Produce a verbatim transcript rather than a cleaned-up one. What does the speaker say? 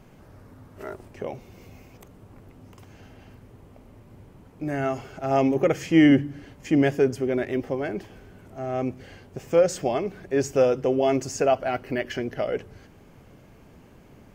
All right, cool. Now, um, we've got a few, few methods we're going to implement. Um, the first one is the, the one to set up our connection code.